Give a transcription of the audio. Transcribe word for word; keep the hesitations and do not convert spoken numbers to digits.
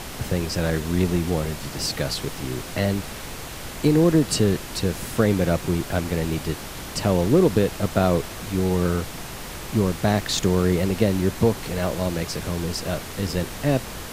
things that I really wanted to discuss with you. And in order to, to frame it up, we, I'm going to need to tell a little bit about your your backstory. And again, your book, An Outlaw Makes It Home, is, uh, is an ep